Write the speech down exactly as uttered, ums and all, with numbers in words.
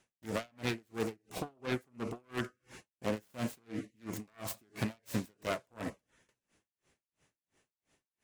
You laminate is where they pull away from the board, and essentially you've lost your connections at that point.